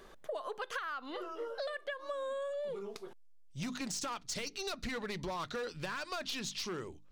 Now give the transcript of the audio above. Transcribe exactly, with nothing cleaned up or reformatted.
ผัวอุปถัมภ์เลิศนะมึง You can stop taking a puberty blocker. That much is true.